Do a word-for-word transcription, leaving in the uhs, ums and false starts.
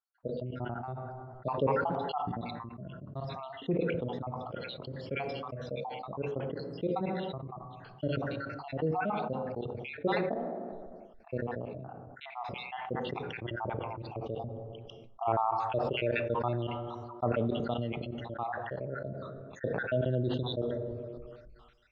avrebbe bisogno di